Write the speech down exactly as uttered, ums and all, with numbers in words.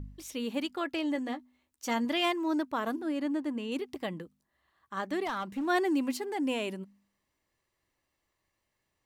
ശ്രീഹരിക്കോട്ടയിൽ നിന്ന് ചന്ദ്രയാൻ മൂന്ന് പറന്നുയരുന്നത് നേരിട്ട് കണ്ടു. അതൊരു അഭിമാന നിമിഷം തന്നെയായിരുന്നു.